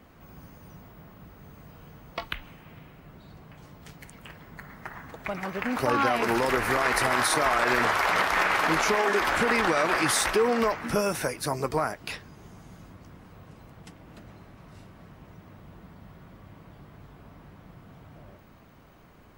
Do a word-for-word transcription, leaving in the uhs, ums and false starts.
one hundred and five. Played that with a lot of right-hand side and controlled it pretty well. He's still not perfect on the black.